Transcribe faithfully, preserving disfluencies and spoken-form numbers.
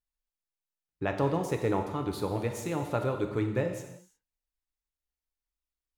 La tendance est-elle en train de se renverser en faveur de Coinbase?